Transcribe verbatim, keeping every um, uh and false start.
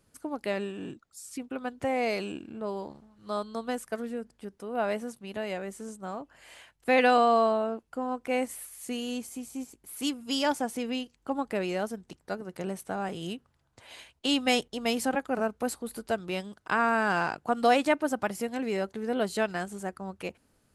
Es como que el- simplemente el- lo, no, no me descargo Yu- YouTube, a veces miro y a veces no, pero como que sí, sí, sí, sí, sí vi, o sea, sí vi como que videos en TikTok de que él estaba ahí. Y me, y me hizo recordar pues justo también a cuando ella pues apareció en el videoclip de los Jonas, o sea, como que